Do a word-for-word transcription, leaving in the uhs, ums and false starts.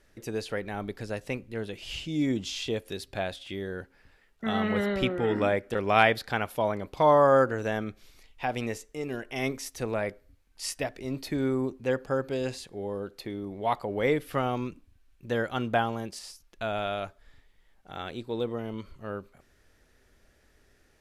to this right now because I think there's a huge shift this past year um, mm. with people like their lives kind of falling apart or them having this inner angst to like step into their purpose or to walk away from their unbalanced uh, uh, equilibrium or